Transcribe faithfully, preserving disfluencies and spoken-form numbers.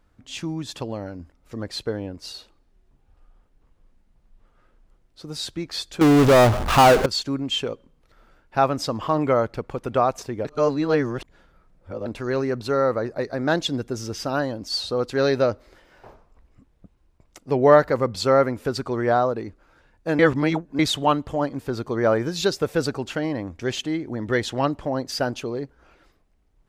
choose to learn from experience. So this speaks to the heart of studentship, having some hunger to put the dots together, and to really observe. I, I, I mentioned that this is a science, so it's really the the work of observing physical reality. And we embrace one point in physical reality. This is just the physical training. Drishti, we embrace one point centrally.